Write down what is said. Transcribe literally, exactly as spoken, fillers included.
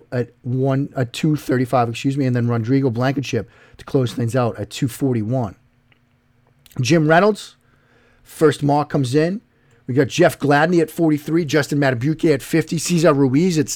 at one at two thirty-five, excuse me, and then Rodrigo Blankenship to close things out at two forty-one. Jim Reynolds, first mark comes in. We got Jeff Gladney at forty-three, Justin Matabuke at fifty, Cesar Ruiz at